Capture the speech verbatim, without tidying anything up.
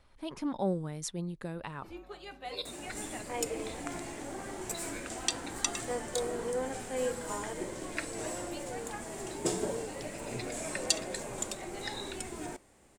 Thank them always when you go out. Did you put your bed together? I did. Justin, do you want to play C O D?